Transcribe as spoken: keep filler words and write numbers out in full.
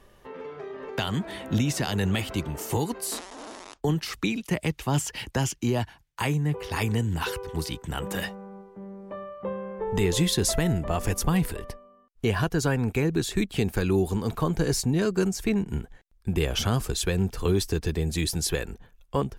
Dann ließ er einen mächtigen Furz und spielte etwas, das er eine kleine Nachtmusik nannte. Der süße Sven war verzweifelt. Er hatte sein gelbes Hütchen verloren und konnte es nirgends finden. Der scharfe Sven tröstete den süßen Sven und